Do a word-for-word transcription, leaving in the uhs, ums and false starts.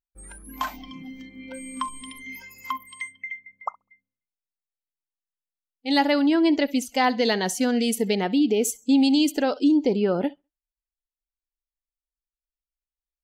En la reunión entre fiscal de la Nación Liz Benavides y ministro Interior,